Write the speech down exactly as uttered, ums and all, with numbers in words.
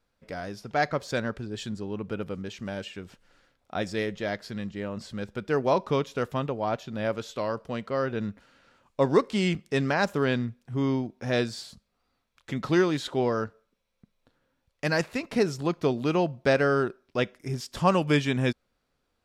guys. The backup center position's a little bit of a mishmash of Isaiah Jackson and Jalen Smith, but they're well coached. They're fun to watch, and they have a star point guard and a rookie in Mathurin who has can clearly score, and I think has looked a little better. Like his tunnel vision has